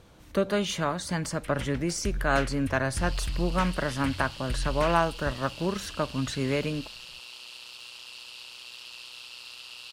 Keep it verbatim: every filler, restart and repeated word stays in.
Tot això sense perjudici que els interessats puguen presentar qualsevol altre recurs que considerin